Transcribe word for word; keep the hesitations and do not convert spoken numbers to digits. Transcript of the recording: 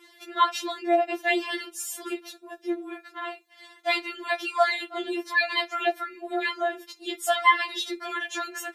Much longer if I hadn't slept with your work night. I've been working late when you threw my breath from where I left, yet somehow managed to go to drunks.